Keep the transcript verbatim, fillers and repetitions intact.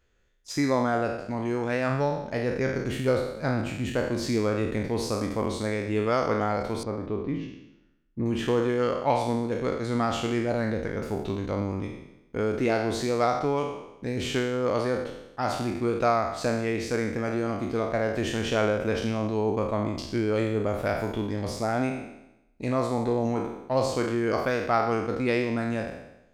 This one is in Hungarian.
Silva mellett nagyon jó helyen van, egyetértek, és ugye azt említsük is meg, hogy Silva egyébként hosszabbít valószínűleg egy évvel, vagy már hosszabbított is. Úgyhogy azt gondolom, hogy a következő másfél évben rengeteget fog tudni tanulni Thiago Silvától, és azért Azpilicueta személye is szerintem egy olyan, akitől akár edzésen is el lehet lesni a dolgokat, amit ő a jövőben fel fog tudni használni. Én azt gondolom, hogy az, hogy a fejpárban ők a Thiago mennyit